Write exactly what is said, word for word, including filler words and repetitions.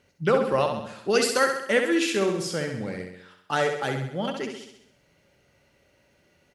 No problem. Well, I start every show the same way. I I want to h